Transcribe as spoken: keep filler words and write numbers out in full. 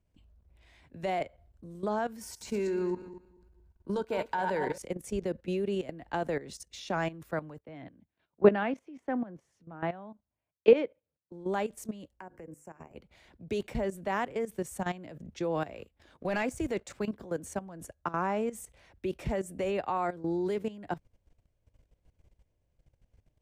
that loves to look at others and see the beauty in others shine from within. When I see someone smile, it lights me up inside, because that is the sign of joy. When I see the twinkle in someone's eyes because they are living a